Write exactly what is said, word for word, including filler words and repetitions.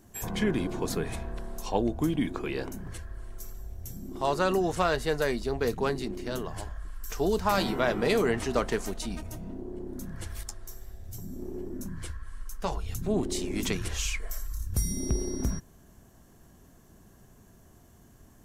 支离破碎，毫无规律可言。好在陆犯现在已经被关进天牢，除他以外，没有人知道这副寄语。倒也不急于这一时。